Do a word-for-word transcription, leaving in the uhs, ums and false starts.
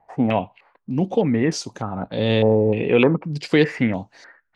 Sim, ó. No começo, cara, é, eu lembro que foi assim, ó.